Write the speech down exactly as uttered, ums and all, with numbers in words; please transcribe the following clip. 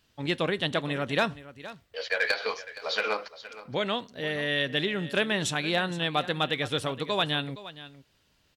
Ongieto horri, txantxakun irratira. Eskerrik asko, placer dut. Bueno, eh, delirium tremens agian baten batek ez du ezagutuko, baina